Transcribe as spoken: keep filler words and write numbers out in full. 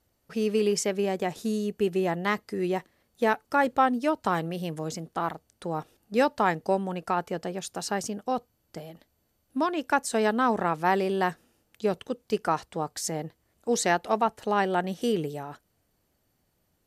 Hiviliseviä ja hiipiviä näkyjä ja kaipaan jotain, mihin voisin tarttua. Jotain kommunikaatiota, josta saisin otteen. Moni katsoja nauraa välillä, jotkut tikahtuakseen. Useat ovat laillani hiljaa.